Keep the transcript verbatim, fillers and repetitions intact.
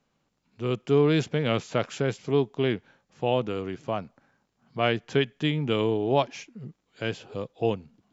the tourist made a successful claim for the refund by treating the watch as her own